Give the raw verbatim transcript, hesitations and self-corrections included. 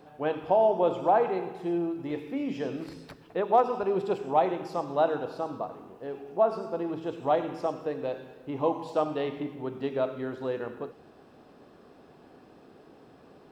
when Paul was writing to the Ephesians, it wasn't that he was just writing some letter to somebody. It wasn't that he was just writing something that he hoped someday people would dig up years later and put